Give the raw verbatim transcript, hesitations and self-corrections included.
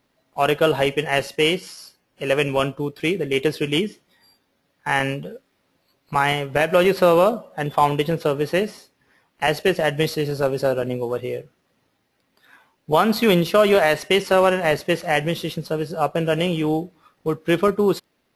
Oracle-Essbase eleven one two three, the latest release, and my WebLogic server and foundation services, Essbase administration service are running over here. Once you ensure your Essbase server and Essbase administration service is up and running, you would prefer to